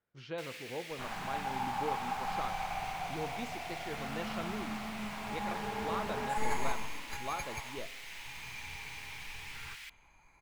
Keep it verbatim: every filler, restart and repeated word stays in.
вже заслуговує максимальної любові і пошани. Його бісить те, що його не шанують. Якраз влада не проблема. Влада є.